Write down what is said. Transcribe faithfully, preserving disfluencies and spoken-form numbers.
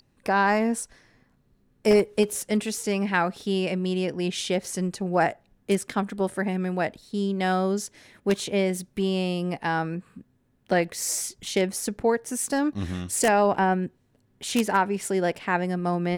guys, it it's interesting how he immediately shifts into what is comfortable for him and what he knows, which is being um like Shiv's support system. Mm-hmm. So um she's obviously like having a moment